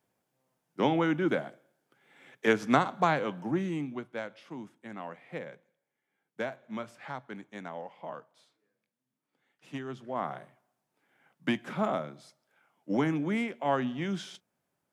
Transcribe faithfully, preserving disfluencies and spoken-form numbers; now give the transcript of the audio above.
The only way we do that is not by agreeing with that truth in our head. That must happen in our hearts. Here's why. Because when we are used